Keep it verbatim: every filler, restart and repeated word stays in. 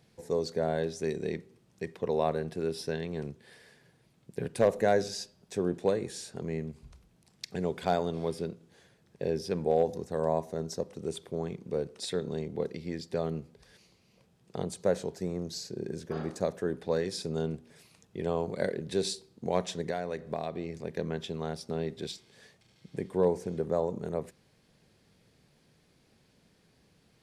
Those guys, they, they, they put a lot into this thing, and they're tough guys to replace. I mean, I know Kylan wasn't as involved with our offense up to this point, but certainly what he's done on special teams is going to be tough to replace. And then, you know, just watching a guy like Bobby, like I mentioned last night, just the growth and development of